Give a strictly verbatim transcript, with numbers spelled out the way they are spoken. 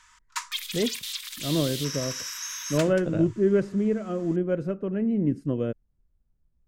Víš? Ano, je to tak. No ale multivesmír a univerza to není nic nového.